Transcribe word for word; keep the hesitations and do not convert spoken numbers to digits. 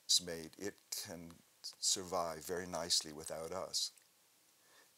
is made, it can survive very nicely without us.